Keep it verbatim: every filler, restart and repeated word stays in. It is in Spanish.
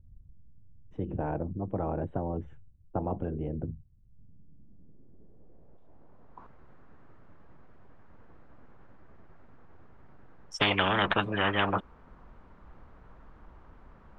Sí, claro, no, por ahora estamos, estamos aprendiendo. Sí, no, nosotros ya llevamos